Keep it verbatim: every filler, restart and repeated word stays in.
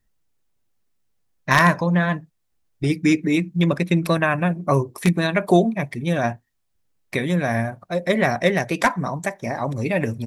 À, Conan, biết biết biết, nhưng mà cái phim Conan nó, ừ phim Conan nó cuốn nha, kiểu như là kiểu như là ấy, ấy là ấy là cái cách mà ông tác giả ông nghĩ ra được